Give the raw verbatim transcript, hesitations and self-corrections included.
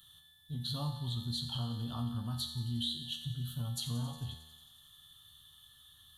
Examples of this apparently ungrammatical usage can be found throughout the